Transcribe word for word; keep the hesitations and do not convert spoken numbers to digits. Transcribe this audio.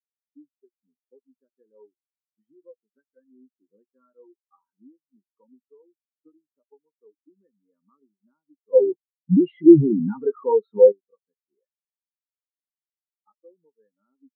úspešných podnikateľov, život zachraňujúcich lekárov a hviezdnych komikov, ktorí sa pomocou umenia malých návykov vyšvihli na vrchol svojej profesie. Atómové návyky